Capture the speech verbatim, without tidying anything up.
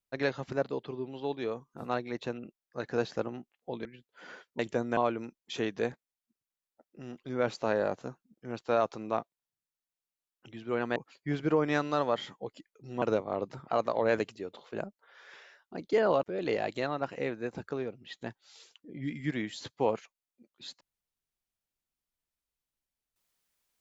nargile kafelerde oturduğumuz oluyor. Yani nargile içen arkadaşlarım oluyor. Belki de malum şeyde ım, üniversite hayatı. Üniversite hayatında yüz bir oynamaya yüz bir oynayanlar var. O ki- bunlar da vardı. Arada oraya da gidiyorduk falan. Ama genel olarak böyle ya. Genel olarak evde takılıyorum işte. Y- yürüyüş, spor, işte